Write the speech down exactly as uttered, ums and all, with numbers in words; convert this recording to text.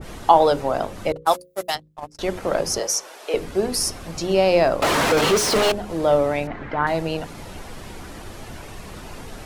Olive oil. It helps prevent osteoporosis. It boosts D A O, the histamine-lowering diamine